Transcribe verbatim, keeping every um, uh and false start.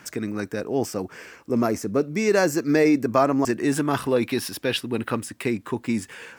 It's getting like that also, Lamaisa. But be it as it may, the bottom line is it is a machlokes, especially when it comes to cake, cookies,